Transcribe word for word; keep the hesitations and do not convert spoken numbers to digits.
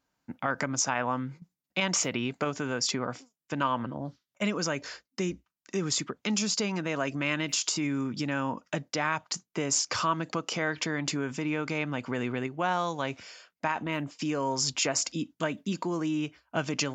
Arkham Asylum and City. Both of those two are phenomenal. And it was like, they, it was super interesting, and they like managed to, you know, adapt this comic book character into a video game like really, really well. Like Batman feels just e- like equally a vigilante